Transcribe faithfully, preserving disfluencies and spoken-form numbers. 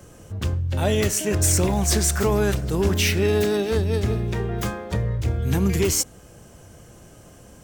А если солнце скроет тучи, нам две